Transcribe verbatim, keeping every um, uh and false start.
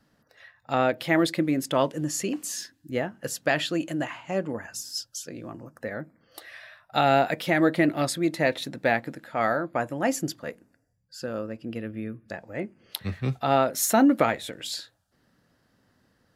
Uh, cameras can be installed in the seats, yeah, especially in the headrests. So you want to look there. Uh, a camera can also be attached to the back of the car by the license plate, so they can get a view that way. Mm-hmm. Uh, sun visors.